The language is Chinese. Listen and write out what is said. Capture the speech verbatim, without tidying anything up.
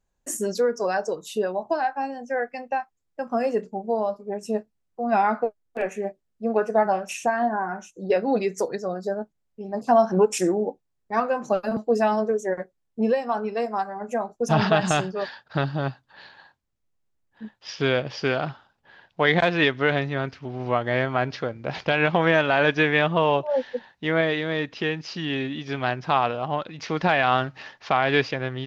死就是走来走去。我后来发现，就是跟大跟朋友一起徒步，就比如去公园儿或或者是英国这边的山啊、野路里走一走，我觉得你能看到很多植物，然后跟朋友互相就是你累吗？你累吗？然后这种互哈相关心哈就哈哈，是是啊，我一开始也不是很喜欢徒步吧，感觉蛮蠢的。但是后面来了这边后，因为因为天气一直蛮差的，然后一出太阳反而就显得迷